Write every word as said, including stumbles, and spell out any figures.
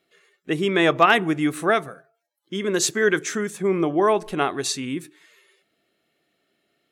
that he may abide with you forever, even the Spirit of truth whom the world cannot receive,